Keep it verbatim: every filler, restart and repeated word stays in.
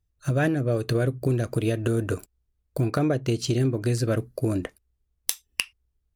Abaana bawe tibarikukunda kurya doodo, kwonka mbateekiire emboga ezi barikukunda.